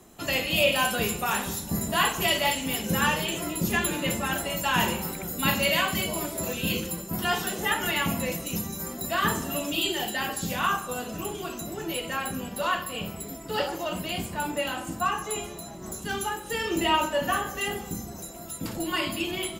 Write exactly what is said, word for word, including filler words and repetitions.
Loteriei la doi pași, stația de alimentare și cea mai departe tare. Material de construit, la șosea noi am găsit. Gaz, lumină, dar și apă, drumuri bune, dar nu toate. Toți vorbesc cam de la spate, să învățăm de altă dată cum mai bine